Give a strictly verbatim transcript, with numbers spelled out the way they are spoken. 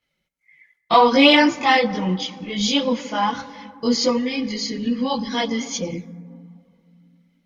On réinstalle donc le gyrophare au sommet de ce nouveau gratte-ciel.